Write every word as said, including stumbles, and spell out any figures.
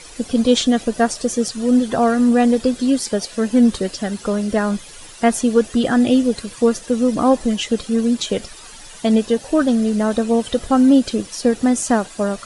The condition of Augustus's wounded arm rendered it useless for him to attempt going down, as he would be unable to force the room open should he reach it, and it accordingly now devolved upon me to exert myself for our